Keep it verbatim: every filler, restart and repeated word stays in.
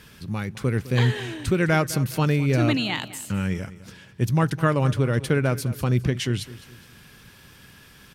My Twitter thing. Twittered out some funny... Uh, Too many ads. Uh, yeah. It's Mark DiCarlo on Twitter. I tweeted out some funny pictures